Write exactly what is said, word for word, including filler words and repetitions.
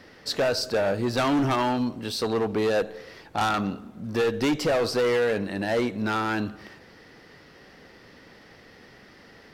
Discussed uh, his own home just a little bit. Um, the details there in, in eight and nine